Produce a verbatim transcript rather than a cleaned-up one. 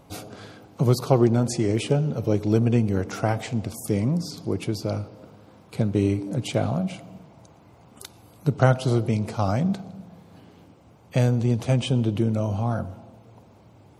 of what's called renunciation, of like limiting your attraction to things, which is a can be a challenge. The practice of being kind, and the intention to do no harm.